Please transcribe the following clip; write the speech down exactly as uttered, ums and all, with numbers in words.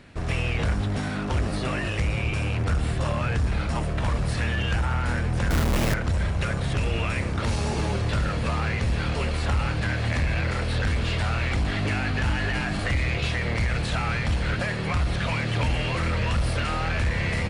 wird unser Leben voll auf Porzellan serviert, dazu ein guter Wein und zarter Herzenschein. Ja, da lass ich mir Zeit, etwas Kultur muss sein.